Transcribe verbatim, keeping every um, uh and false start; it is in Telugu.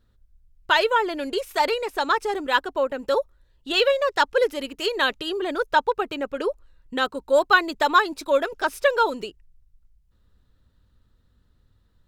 పైవాళ్ళ నుండి సరైన సమాచారం రాకపోవటంతో, ఏవైనా తప్పులు జరిగితే నా టీమ్లను తప్పు పట్టినప్పుడు నాకు కోపాన్ని తమాయించుకోవడం కష్టంగా ఉంది.